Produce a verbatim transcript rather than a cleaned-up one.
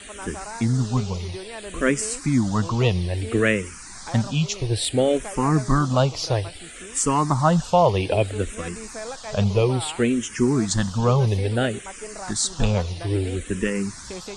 In the woodland, Christ's few were grim and grey, and each with a small, far bird-like sight saw the high folly of the fight, and though strange joys had grown in the night, despair grew with the day.